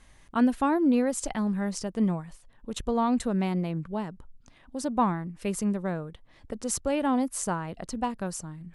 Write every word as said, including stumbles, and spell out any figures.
On the farm nearest to Elmhurst at the north, which belonged to a man named Webb, was a barn facing the road that displayed on its side a tobacco sign.